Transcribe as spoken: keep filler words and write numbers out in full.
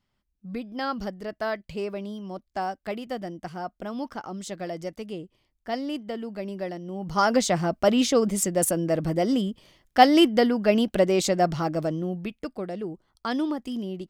ಬಿಡ್ನ ಭದ್ರತಾ ಠೇವಣಿ ಮೊತ್ತ ಕಡಿತದಂತಹ ಪ್ರಮುಖ ಅಂಶಗಳ ಜತೆಗೆ ಕಲ್ಲಿದ್ದಲು ಗಣಿಗಳನ್ನು ಭಾಗಶಃ ಪರಿಶೋಧಿಸಿದ ಸಂದರ್ಭದಲ್ಲಿ ಕಲ್ಲಿದ್ದಲು ಗಣಿ ಪ್ರದೇಶದ ಭಾಗವನ್ನು ಬಿಟ್ಟುಕೊಡಲು ಅನುಮತಿ ನೀಡಿ